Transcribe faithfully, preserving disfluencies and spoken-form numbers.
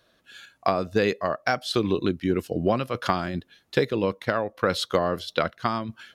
Uh, they are absolutely beautiful, one of a kind. Take a look, carol press scarves dot com.